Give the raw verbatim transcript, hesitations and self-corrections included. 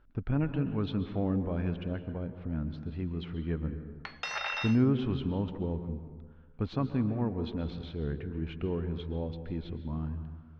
The penitent was informed by his Jacobite friends that he was forgiven. The news was most welcome, but something more was necessary to restore his lost peace of mind.